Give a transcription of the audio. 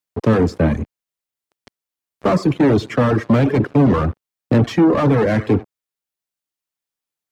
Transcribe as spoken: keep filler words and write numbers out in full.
Thursday. Prosecutors charged Micah Coomer and two other active